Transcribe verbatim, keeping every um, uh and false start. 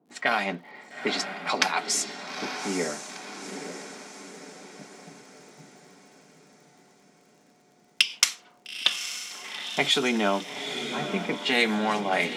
sky, and they just collapse with fear. Actually, no. I think of Jay more like